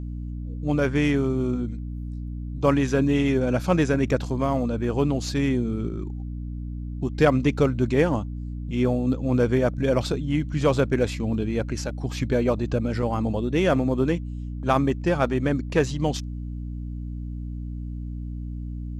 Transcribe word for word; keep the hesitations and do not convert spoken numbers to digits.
on avait, euh, dans les années, à la fin des années quatre-vingts, on avait renoncé euh, au terme d'école de guerre et on, on avait appelé, alors ça, il y a eu plusieurs appellations, on avait appelé ça cours supérieur d'état-major à un moment donné. À un moment donné, l'armée de terre avait même quasiment